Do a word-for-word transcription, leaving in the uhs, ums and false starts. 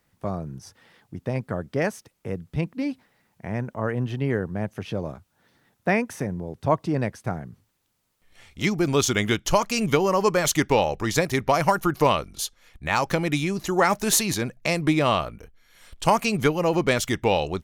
funds. We thank our guest, Ed Pinkney, and our engineer, Matt Fraschilla. Thanks, and we'll talk to you next time. You've been listening to Talking Villanova Basketball, presented by Hartford Funds, now coming to you throughout the season and beyond. Talking Villanova Basketball with